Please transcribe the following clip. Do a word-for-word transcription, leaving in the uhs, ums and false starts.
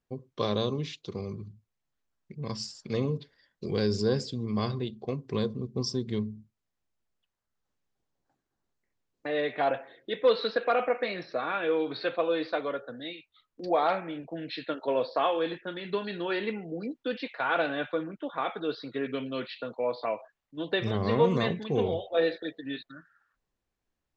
Parar o estrondo. Nossa, nem o exército de Marley completo não conseguiu. É, cara. E, pô, se você parar pra pensar, eu, você falou isso agora também, o Armin com o Titã Colossal, ele também dominou ele muito de cara, né? Foi muito rápido, assim, que ele dominou o Titã Colossal. Não teve um Não, não, desenvolvimento muito pô. longo a respeito disso, né?